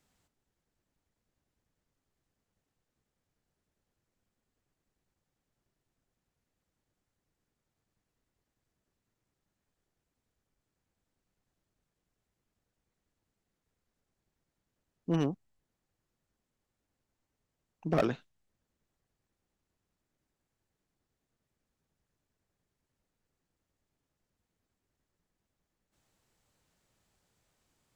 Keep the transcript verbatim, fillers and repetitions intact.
Ujú. Vale.